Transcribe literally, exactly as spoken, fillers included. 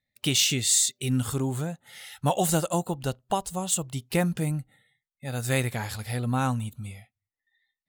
kistjes ingroeven. Maar of dat ook op dat pad was, op die camping, ja, dat weet ik eigenlijk helemaal niet meer.